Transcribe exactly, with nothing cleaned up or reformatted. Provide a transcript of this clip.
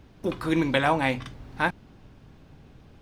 กูคืนมึงไปแล้วไงฮะ